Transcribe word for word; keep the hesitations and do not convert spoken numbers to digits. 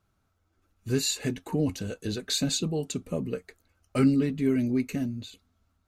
This headquarter is accessible to public only during weekends.